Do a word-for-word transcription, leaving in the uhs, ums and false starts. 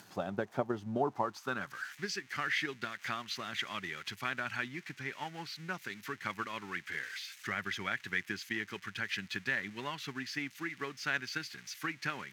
plan that covers more parts than ever. Visit carshield.com slash audio to find out how you could pay almost nothing for covered auto repairs. Drivers who activate this vehicle protection today will also receive free roadside assistance, free towing,